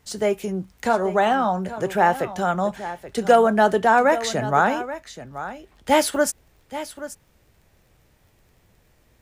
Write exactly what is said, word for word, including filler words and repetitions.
so they can cut so they around can cut the traffic around tunnel the traffic to tunnel go another direction, go another right? Direction, right? That's what it's, that's what it's,